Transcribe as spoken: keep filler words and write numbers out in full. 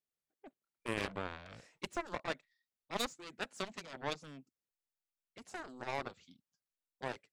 And uh, it's a lot. Like honestly, that's something I wasn't. It's a lot of heat. Like